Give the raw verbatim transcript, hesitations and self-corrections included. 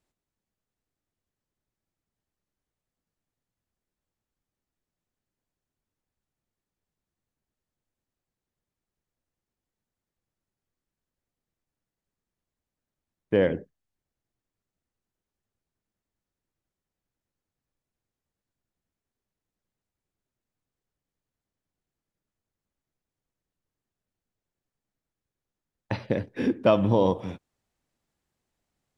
Certo. Tá bom.